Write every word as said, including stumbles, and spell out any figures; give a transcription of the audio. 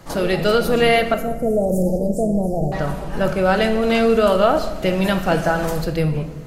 Sobre todo suele pasar que los medicamentos más baratos, los que valen un euro o dos, terminan faltando mucho tiempo.